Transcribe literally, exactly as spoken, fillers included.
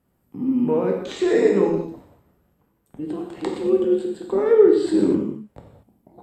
my channel. And I'll take you to subscribers soon.